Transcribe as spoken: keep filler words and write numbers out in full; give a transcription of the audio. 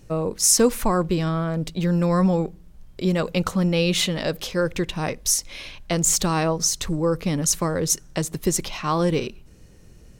so, so far beyond your normal, you know, inclination of character types and styles to work in as far as, as the physicality